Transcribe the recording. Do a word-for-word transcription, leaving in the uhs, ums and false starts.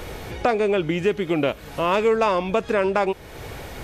അംഗങ്ങൾ B J പിക്കുണ്ട്. ആകെയുള്ള അമ്പത്തിരണ്ട്